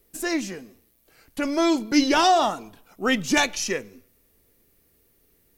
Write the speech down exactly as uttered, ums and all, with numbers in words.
decision to move beyond rejection